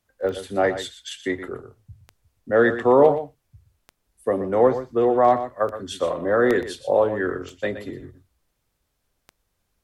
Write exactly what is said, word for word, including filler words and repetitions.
as tonight's speaker. Mary Pearl from North Little Rock, Arkansas. Mary, it's all yours. Thank you.